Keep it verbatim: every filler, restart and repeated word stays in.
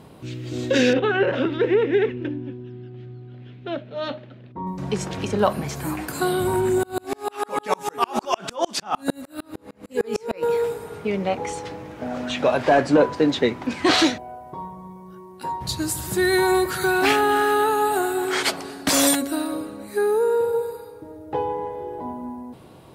I love it. It's, it's a lot messed up. I've got a girlfriend. I've got a daughter. You're really sweet. You and Lex. She got her dad's looks, didn't she? I just feel crushed without you.